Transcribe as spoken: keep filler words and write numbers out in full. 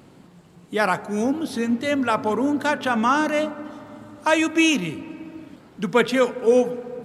Iar acum suntem la porunca cea mare a iubirii. După ce o